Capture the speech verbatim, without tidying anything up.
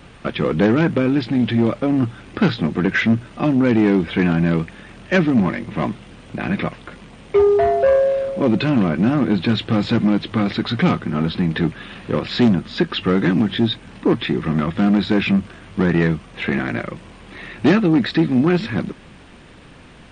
Start your day right by listening to your own personal prediction on Radio three ninety every morning from nine o'clock. Well, the time right now is just past seven minutes past six o'clock, and you're listening to your Scene at Six program, which is brought to you from your family station, Radio three ninety. The other week, Stephen West had the